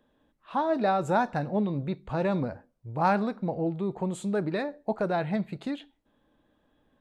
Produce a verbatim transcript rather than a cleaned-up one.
Hala zaten onun bir para mı, varlık mı olduğu konusunda bile o kadar hemfikir